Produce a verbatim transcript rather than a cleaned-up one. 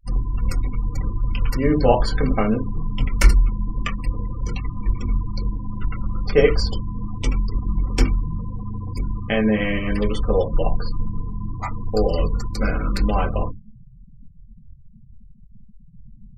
new box component, text, and then we'll just call it box, or uh, my box.